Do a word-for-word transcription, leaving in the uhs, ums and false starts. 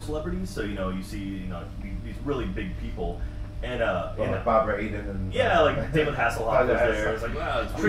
celebrities. So you know, you see you know these really big people, and uh, well, and like Barbara Eden and yeah, like David Hasselhoff was there. It's like wow, it's pretty.